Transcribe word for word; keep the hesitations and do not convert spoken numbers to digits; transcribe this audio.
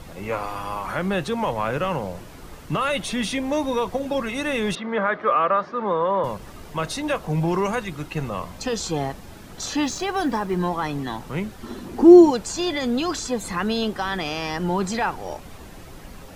이야, 할매 정말 와 이라노. 나이 칠십 먹어가 공부를 이래 열심히 할 줄 알았으면 마 진짜 공부를 하지 그렇겠나. 칠십. 칠십은 답이 뭐가 있노? 어이? 구, 칠은 육십삼이니까네 뭐지라고.